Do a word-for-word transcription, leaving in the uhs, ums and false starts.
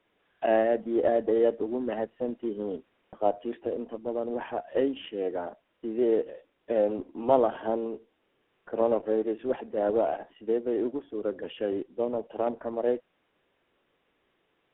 aad iyo aad ayaad ugu mahadsantihiin dhakhaatiirta inta badan waxa ay sheegaan sidee ma lahan coronavirus wax daawo ah sidee bay ugu suura gashay Donald Trump ka Mareykanka